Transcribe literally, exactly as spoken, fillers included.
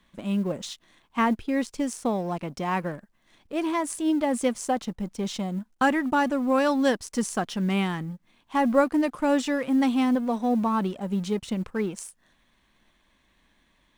anguish had pierced his soul like a dagger. It had seemed as if such a petition, uttered by the royal lips to such a man, had broken the crozier in the hand of the whole body of Egyptian priests.